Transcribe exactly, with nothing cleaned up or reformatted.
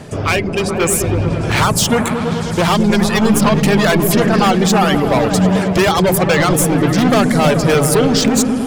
Eigentlich das Herzstück. Wir haben nämlich in den Soundcaddy einen Vierkanal-Mischer eingebaut, der aber von der ganzen Bedienbarkeit her so schlicht